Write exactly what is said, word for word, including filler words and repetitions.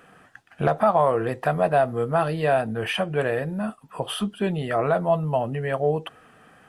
La parole est à Madame Marie-Anne Chapdelaine, pour soutenir l'amendement numéro trois.